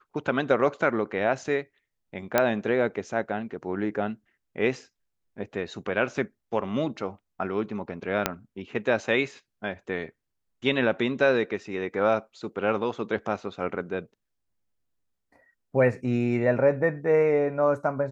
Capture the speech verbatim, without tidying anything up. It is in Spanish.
Justamente Rockstar lo que hace en cada entrega que sacan, que publican, es este, superarse por mucho a lo último que entregaron. Y G T A seis este, tiene la pinta de que sí, de que va a superar dos o tres pasos al Red Dead. Pues, ¿y del Red Dead de, no están pensando